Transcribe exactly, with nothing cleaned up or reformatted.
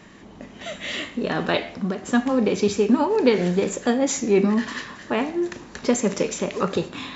ya but but somehow that she say no that that's us you know well just have to accept okay